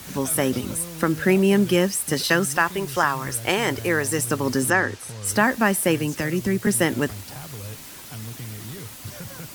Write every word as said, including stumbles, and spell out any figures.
savings. From premium gifts to show-stopping flowers and irresistible desserts. Start by saving thirty-three percent with